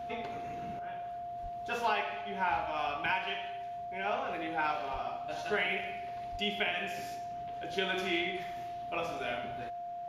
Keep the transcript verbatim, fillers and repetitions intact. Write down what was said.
Right? Just like you have uh, magic, you know, and then you have uh, strength, defense, agility. What else is there?